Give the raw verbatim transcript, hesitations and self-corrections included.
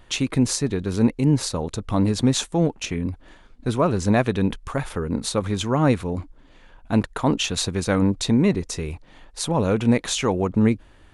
which he considered as an insult upon his misfortune, as well as an evident preference of his rival, and, conscious of his own timidity, swallowed an extraordinary